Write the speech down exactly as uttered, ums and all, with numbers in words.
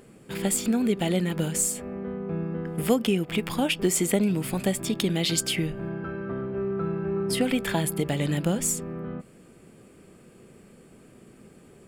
fascinant des baleines à bosse. Voguez au plus proche de ces animaux fantastiques et majestueux. Sur les traces des baleines à bosse,